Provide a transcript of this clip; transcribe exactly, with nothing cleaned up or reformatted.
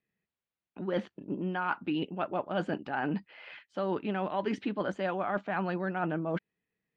with not being what, what wasn't done. So, you know, all these people that say, oh, our family, we're not emotional.